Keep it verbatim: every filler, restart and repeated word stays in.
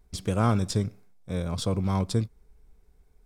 inspirerende ting, og så er du meget autentisk.